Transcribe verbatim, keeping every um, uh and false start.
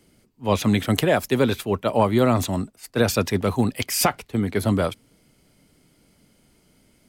vad som liksom krävs. Det är väldigt svårt att avgöra en sån stressad situation exakt hur mycket som behövs.